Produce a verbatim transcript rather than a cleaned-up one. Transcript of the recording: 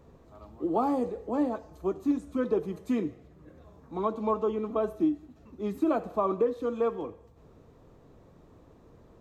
Why, why for since twenty fifteen, Mount Mordor University is still at foundation level?